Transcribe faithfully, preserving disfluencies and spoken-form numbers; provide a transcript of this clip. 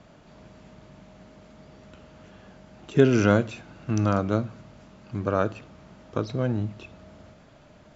Держать надо, брать, позвонить.